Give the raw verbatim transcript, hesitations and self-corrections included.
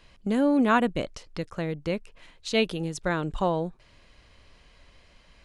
"No, not a bit," declared Dick, shaking his brown poll.